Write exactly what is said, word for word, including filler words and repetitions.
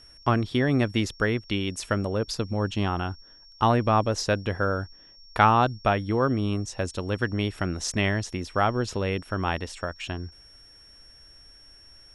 On hearing of these brave deeds from the lips of Morgiana, Ali Baba said to her, "God, by your means, has delivered me from the snares these robbers laid for my destruction."